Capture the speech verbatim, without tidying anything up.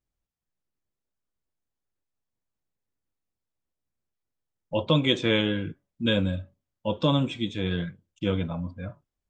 어떤 게 제일, 네네. 어떤 음식이 제일 기억에 남으세요?